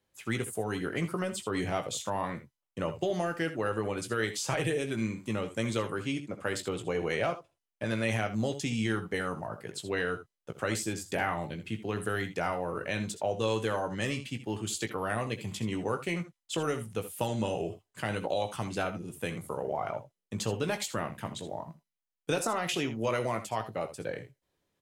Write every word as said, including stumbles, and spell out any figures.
three to four year increments where you have a strong, you know, bull market where everyone is very excited and, you know, things overheat and the price goes way, way up. And then they have multi-year bear markets where the price is down and people are very dour. And although there are many people who stick around and continue working, sort of the FOMO kind of all comes out of the thing for a while until the next round comes along. But that's not actually what I want to talk about today.